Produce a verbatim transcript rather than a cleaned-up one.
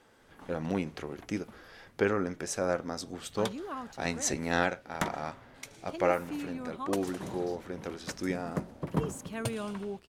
era muy introvertido, pero le empecé a dar más gusto a enseñar, a, a pararme frente al público, frente a los estudiantes.